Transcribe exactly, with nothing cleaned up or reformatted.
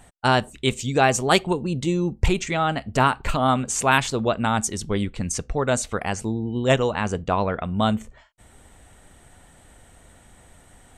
Uh, if you guys like what we do, patreon.com slash the whatnots is where you can support us for as little as a dollar a month.